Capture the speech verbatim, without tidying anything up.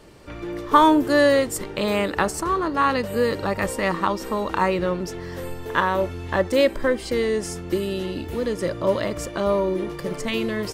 home goods, and I saw a lot of good, like I said, household items. I, I did purchase the, what is it, O X O containers.